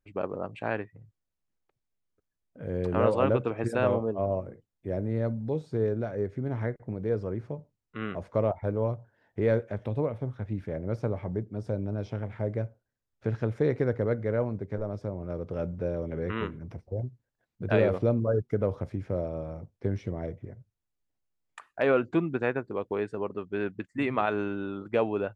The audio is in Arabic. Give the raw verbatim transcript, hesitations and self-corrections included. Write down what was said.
مش بقى, بقى مش عارف يعني. آه، انا لو صغير كنت قلبت فيها بحسها لو مملة. اه يعني بص، لا هي في منها حاجات كوميديه ظريفه، امم. افكارها حلوه. هي تعتبر افلام خفيفه، يعني مثلا لو حبيت مثلا ان انا اشغل حاجه في الخلفيه كده كباك جراوند كده مثلا، وانا بتغدى وانا امم. باكل، انت فاهم، بتبقى ايوه. افلام لايت كده وخفيفه تمشي معاك يعني. ايوه التون بتاعتها بتبقى كويسه برضه، ب- بتليق مع الجو ده.